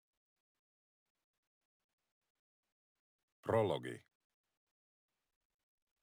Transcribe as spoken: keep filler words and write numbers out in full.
Prologi.